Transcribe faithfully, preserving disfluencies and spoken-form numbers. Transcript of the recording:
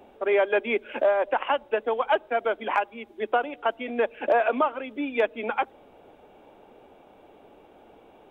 الذي تحدث وأسهب في الحديث بطريقة مغربية أكثر